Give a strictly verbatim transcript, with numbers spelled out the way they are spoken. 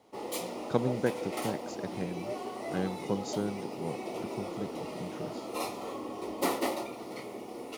Coming back to facts at hand, I am concerned about the conflict of interest.